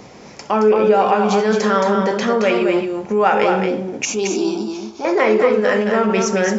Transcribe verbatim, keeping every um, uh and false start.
or your original town, the town where you grew up and train in, then like you go to the underground basement